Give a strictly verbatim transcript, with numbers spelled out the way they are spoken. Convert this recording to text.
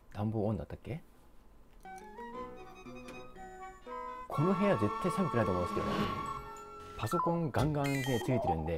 暖房オンだったっけ？この部屋絶対寒くないと思うんですけどね。パソコンガンガンねついてるんで、